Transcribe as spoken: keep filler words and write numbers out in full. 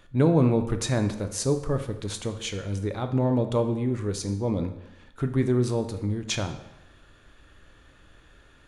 No one will pretend that so perfect a structure as the abnormal double uterus in woman could be the result of mere chance.